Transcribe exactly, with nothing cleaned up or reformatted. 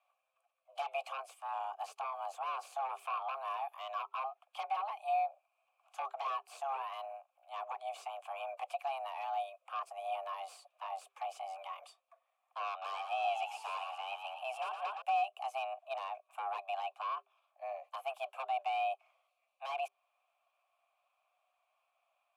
Get me times for a Star as well, Sora Fa'alogo, and I'll, I'll, Kempy, I'll let you talk about Sora and you know, what you've seen from him, particularly in the early parts of the year in those those pre-season games. Oh mate, he is exciting as anything. He's not, not big, as in, you know, for a rugby league player. Mm. I think he'd probably be maybe